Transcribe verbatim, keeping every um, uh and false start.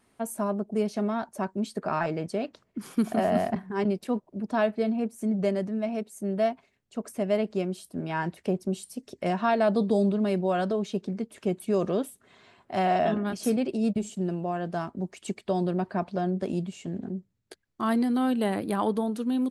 sağlıklı yaşama takmıştık ailecek. Ee, hani çok bu tariflerin hepsini denedim ve hepsinde çok severek yemiştim yani tüketmiştik. Ee, hala da dondurmayı bu arada o şekilde tüketiyoruz. Ee, Evet. şeyleri iyi düşündüm bu arada. Bu küçük dondurma kaplarını da iyi düşündüm. Aynen öyle. Ya o dondurmayı